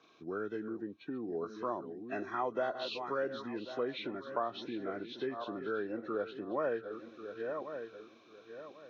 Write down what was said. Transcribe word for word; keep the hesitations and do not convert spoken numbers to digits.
where are they moving to or from, and how that spreads the inflation across the United States in a very interesting way.